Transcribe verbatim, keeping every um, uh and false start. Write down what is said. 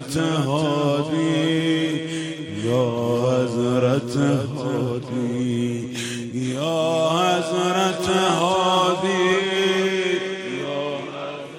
هادي يا حضرت هادي يا حضرت هادي